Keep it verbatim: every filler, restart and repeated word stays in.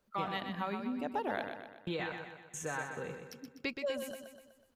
on it and how you can get better at it. Yeah, exactly. Because